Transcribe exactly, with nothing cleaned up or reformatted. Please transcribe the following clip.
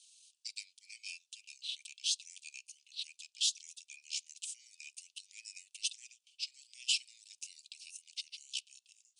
Ed inquinamento del sito di strada dei conducenti addestrati dallo smartphone a controllare le autostrade sono ormai solo un ricordo che comincia già a sparire.